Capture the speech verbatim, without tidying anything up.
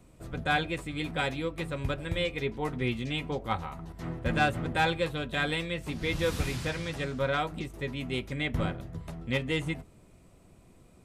अस्पताल के सिविल कार्यों के संबंध में एक रिपोर्ट भेजने को कहा तथा अस्पताल के शौचालय में सीपेज और परिसर में जलभराव की स्थिति देखने पर निर्देशित